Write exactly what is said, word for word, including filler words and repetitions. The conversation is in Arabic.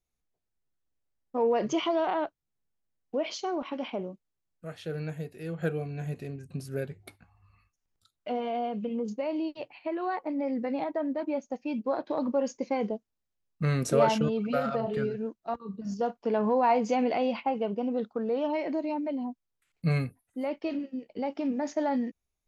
هو دي حاجة بقى وحشة وحاجة حلوة. وحشة من ناحية ايه وحلوة من ناحية ايه بالنسبة لك؟ آه بالنسبة لي حلوة إن البني آدم ده بيستفيد بوقته أكبر استفادة. امم سواء شغل يعني بقى او بيقدر كده. يروح اه بالظبط، لو هو عايز يعمل أي حاجة بجانب الكلية هيقدر يعملها. امم لكن لكن مثلا